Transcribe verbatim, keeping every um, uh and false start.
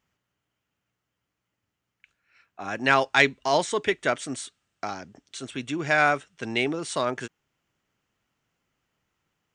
Uh, now, I also picked up, since uh, since we do have the name of the song, because